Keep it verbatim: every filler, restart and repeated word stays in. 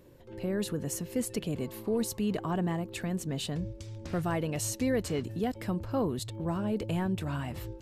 pairs with a sophisticated four-speed automatic transmission, providing a spirited yet composed ride and drive.